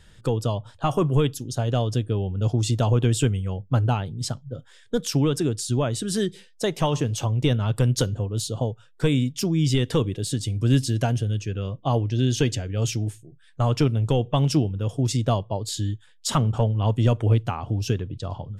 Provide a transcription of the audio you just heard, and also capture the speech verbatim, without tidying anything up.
构造，它会不会阻塞到这个我们的呼吸道，会对睡眠有蛮大影响的。那除了这个之外，是不是在挑选床垫啊跟枕头的时候可以注意一些特别的事情，不是只是单纯的觉得啊我就是睡起来比较舒服，然后就能够帮助我们的呼吸道保持畅通，然后比较不会打呼睡得比较好呢？